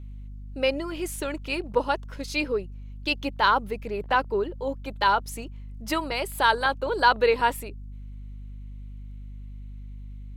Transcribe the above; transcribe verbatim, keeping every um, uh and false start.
ਮੈਨੂੰ ਇਹ ਸੁਣ ਕੇ ਬਹੁਤ ਖੁਸ਼ੀ ਹੋਈ ਕੀ ਕਿਤਾਬ ਵਿਕਰੇਤਾ ਕੋਲ ਉਹ ਕਿਤਾਬ ਸੀ ਜੋ ਮੈਂ ਸਾਲਾਂ ਤੋਂ ਲੱਭ ਰਿਹਾ ਸੀ।